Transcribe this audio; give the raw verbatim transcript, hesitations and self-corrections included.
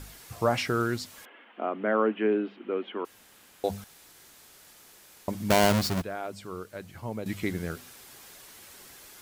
pressures, uh, marriages, those who are moms and dads who are ed- home educating their